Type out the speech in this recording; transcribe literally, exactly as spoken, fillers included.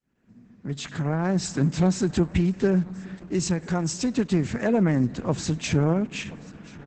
which Christ entrusted to Peter, is a constitutive element of the Church